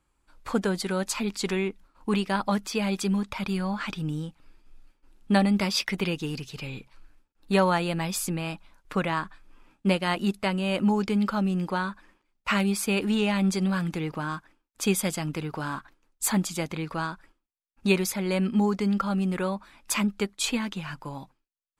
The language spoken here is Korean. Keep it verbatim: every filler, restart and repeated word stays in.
포도주로 찰 줄을 우리가 어찌 알지 못하리요 하리니 너는 다시 그들에게 이르기를 여호와의 말씀에 보라 내가 이 땅의 모든 거민과 다윗의 위에 앉은 왕들과 제사장들과 선지자들과 예루살렘 모든 거민으로 잔뜩 취하게 하고